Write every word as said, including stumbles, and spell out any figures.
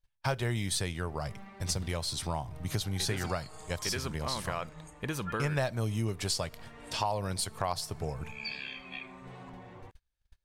How dare you say you're right and somebody else is wrong? Because when you it say you're a, right, you have to say somebody a, else oh is wrong. Oh, God. It is a bird. In that milieu of just, like, tolerance across the board.